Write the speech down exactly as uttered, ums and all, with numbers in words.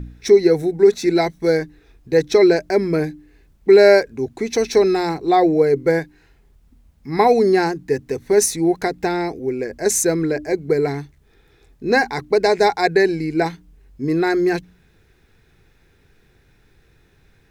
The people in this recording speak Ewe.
tso yevublotsi la ƒe ɖe tsɔ le eme kple ɖokuitsɔtsɔ na la wɔe be mawunya de teƒe siwo katã wòle esem le egbe la. Ne akpedada aɖe li la, mina mía